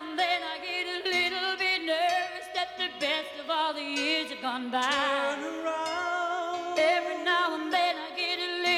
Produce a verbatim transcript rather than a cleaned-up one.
Then I get a little bit nervous that the best of all the years have gone by. Turn around. Every now and then I get a little